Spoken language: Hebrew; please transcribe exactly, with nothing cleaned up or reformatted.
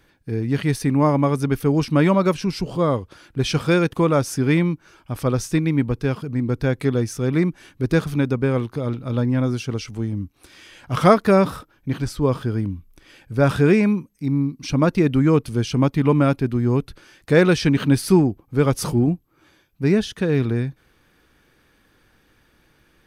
יחיא סינואר אמר את זה בפירוש, מהיום אגב שהוא שוחרר, לשחרר את כל האסירים הפלסטינים מבתי, מבתי הכלא הישראלים, ותכף נדבר על, על, על העניין הזה של השבויים. אחר כך נכנסו האחרים. ואחרים, אם שמעתי עדויות ושמעתי לא מעט עדויות, כאלה שנכנסו ורצחו, ויש כאלה